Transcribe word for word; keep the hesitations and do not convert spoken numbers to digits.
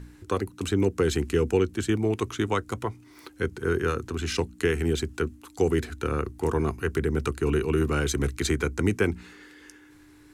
tai niin tämmöisiin nopeisiin geopoliittisiin muutoksiin vaikkapa, et, ja tämmöisiin shokkeihin. Ja sitten COVID, tämä koronaepidemia toki oli, oli hyvä esimerkki siitä, että miten